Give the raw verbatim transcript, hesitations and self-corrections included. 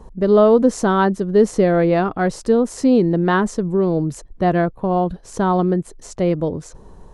Below the sides of this area are still seen the massive rooms that are called Solomon's Stables.